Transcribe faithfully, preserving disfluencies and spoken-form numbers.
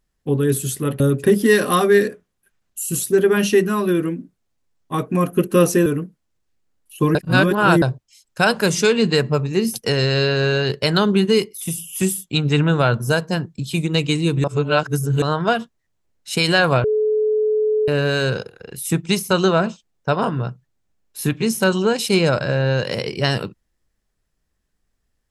Odayı süsler. Ee, peki abi, süsleri ben şeyden alıyorum. Akmar Kırtasiye alıyorum. Sorun Ha, mu? ha. Kanka şöyle de yapabiliriz. Ee, N on birde süs, süs indirimi vardı. Zaten iki güne geliyor. Bir fırra hızı falan var. Şeyler var. Ee, Sürpriz salı var. Tamam mı? Sürpriz salıda şey e, e, yani